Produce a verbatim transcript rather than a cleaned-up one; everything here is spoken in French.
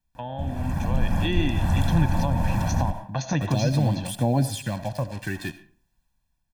Oh, tu vois, et, et tourner pour toi, et puis basta. Basta, il cause raison, parce qu'en vrai, c'est super important pour l'actualité.